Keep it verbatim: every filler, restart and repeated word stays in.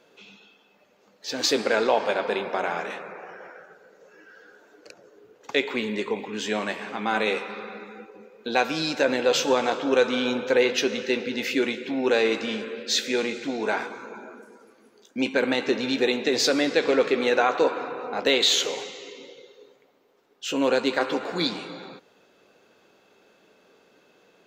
Siamo sempre all'opera per imparare. E quindi, conclusione, amare la vita nella sua natura di intreccio, di tempi di fioritura e di sfioritura, mi permette di vivere intensamente quello che mi è dato adesso. Sono radicato qui,